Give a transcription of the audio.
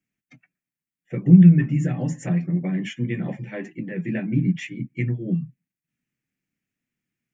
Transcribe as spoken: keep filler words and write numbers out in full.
Verbunden mit dieser Auszeichnung war ein Studienaufenthalt in der Villa Medici in Rom.